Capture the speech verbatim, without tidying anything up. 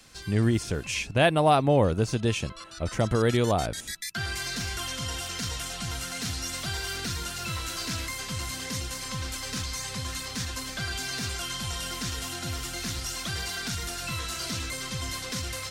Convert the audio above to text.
new research. That and a lot more this edition of Trumpet Radio Live.